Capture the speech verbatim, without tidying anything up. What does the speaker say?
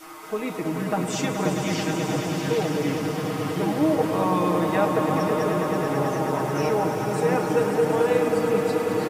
Політику, там ще простіше договорів. Тому е, я також хочу, що це вже немає різниці.